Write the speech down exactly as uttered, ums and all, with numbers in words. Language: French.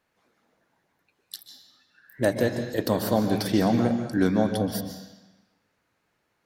La tête est en forme de triangle, le menton